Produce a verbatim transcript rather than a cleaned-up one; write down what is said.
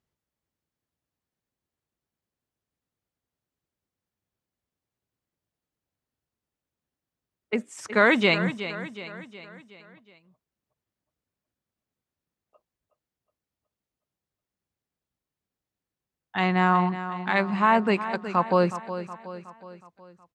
It's scourging. I know. I've had like a couple.